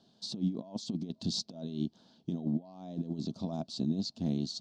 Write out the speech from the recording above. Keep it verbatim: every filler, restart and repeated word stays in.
So you also get to study, you know, why there was a collapse in this case